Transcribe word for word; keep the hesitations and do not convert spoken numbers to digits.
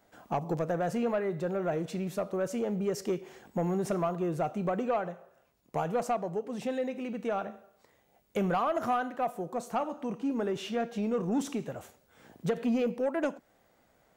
आपको पता है वैसे ही हमारे जनरल राहिल शरीफ साहब तो वैसे ही एमबीएस के मोहम्मद बिन सलमान के ज़ाती बॉडीगार्ड है। बाजवा साहब अब वो पोजीशन लेने के लिए भी तैयार है। इमरान खान का फोकस था वो तुर्की, मलेशिया, चीन और रूस की तरफ, जबकि ये इंपोर्टेड